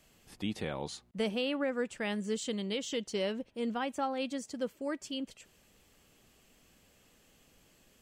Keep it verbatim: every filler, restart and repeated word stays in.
Details. The Hay River Transition Initiative invites all ages to the fourteenth